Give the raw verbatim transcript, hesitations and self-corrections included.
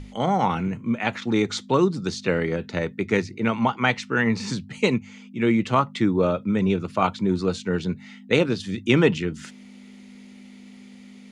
on actually explodes the stereotype because, you know, my, my experience has been, you know, you talk to uh, many of the Fox News listeners and they have this image of